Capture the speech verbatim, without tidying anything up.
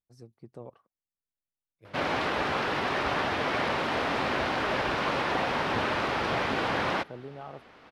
أعزف جيتار. خليني أعرف